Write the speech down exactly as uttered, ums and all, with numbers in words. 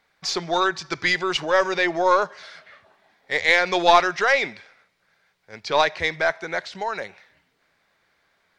some words at the beavers wherever they were, and the water drained until I came back the next morning.